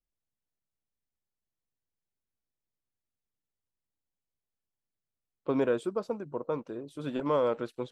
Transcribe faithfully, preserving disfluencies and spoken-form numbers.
Pues mira, eso es bastante importante, ¿eh? Eso se llama responsabilidad